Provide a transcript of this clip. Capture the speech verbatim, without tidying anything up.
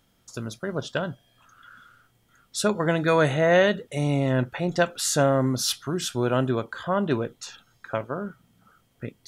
system is pretty much done. So we're going to go ahead and paint up some spruce wood onto a conduit cover. Paint